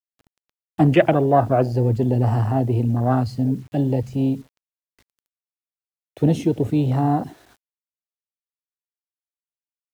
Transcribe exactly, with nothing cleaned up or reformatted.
أن جعل الله عز وجل لها هذه المواسم التي تنشط فيها